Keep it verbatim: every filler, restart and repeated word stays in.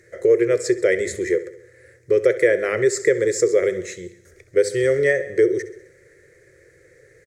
a koordinaci tajných služeb. Byl také náměstkem ministra zahraničí. Ve sněmovně byl už